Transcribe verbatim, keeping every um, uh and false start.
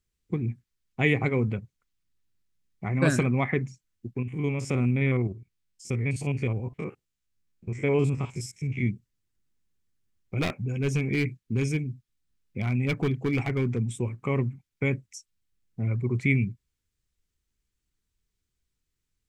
كل اي حاجه قدامك. يعني فاهم. مثلا واحد يكون طوله مثلا مية وسبعين سم او اكتر، وتلاقي وزنه تحت ستين كيلو، فلا ده لازم ايه، لازم يعني ياكل كل حاجه قدامه، سواء كارب، فات، آه، بروتين.